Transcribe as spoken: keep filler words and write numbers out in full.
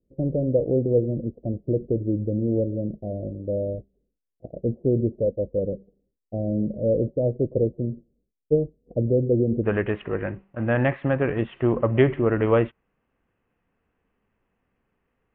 sometimes the old version is conflicted with the new version, and uh, it shows this type of error, and uh, it's also crashing. So update the game to the latest version. And the next method is to update your device